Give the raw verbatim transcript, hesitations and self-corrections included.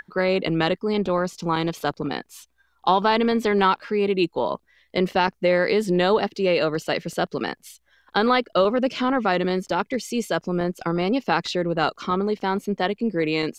grade and medically endorsed line of supplements. All vitamins are not created equal. In fact, there is no F D A oversight for supplements. Unlike over-the-counter vitamins, Doctor C supplements are manufactured without commonly found synthetic ingredients